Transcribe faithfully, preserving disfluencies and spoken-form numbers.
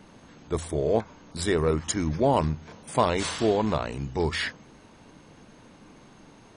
The four zero two one five four nine Bush.